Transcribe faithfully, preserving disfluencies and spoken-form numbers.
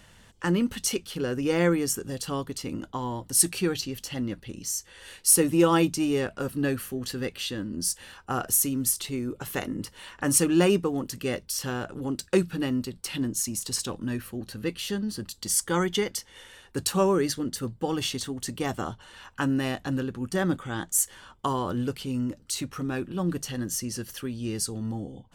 And in particular, the areas that they're targeting are the security of tenure piece. So the idea of no-fault evictions uh, seems to offend. And so Labour want to get uh, want open-ended tenancies to stop no-fault evictions and to discourage it. The Tories want to abolish it altogether, and, and the Liberal Democrats are looking to promote longer tenancies of three years or more.